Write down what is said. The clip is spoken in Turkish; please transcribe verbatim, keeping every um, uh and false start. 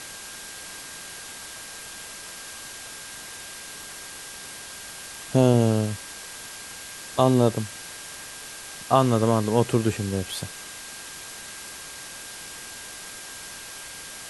He, anladım. Anladım anladım. Oturdu şimdi hepsi.